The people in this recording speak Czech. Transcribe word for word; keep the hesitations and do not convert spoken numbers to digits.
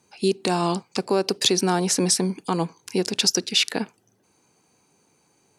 jít dál. Takové to přiznání si myslím, ano, je to často těžké.